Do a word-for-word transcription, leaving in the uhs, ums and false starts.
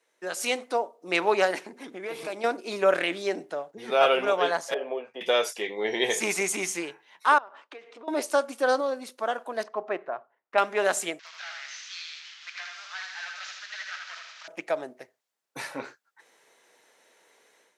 Lo siento, me voy, a, me voy al cañón y lo reviento. Claro, el, el, el multitasking, muy bien. Sí, sí, sí, sí. Ah, que el tipo me está tratando de disparar con la escopeta. Cambio de asiento. Sí, me cargo al, al otro teletransporte. Prácticamente.